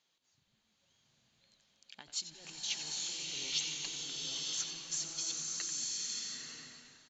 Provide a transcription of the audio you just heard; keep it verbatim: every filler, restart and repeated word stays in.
а тебя для чего создали чтобы ты поговорила со своими собеседниками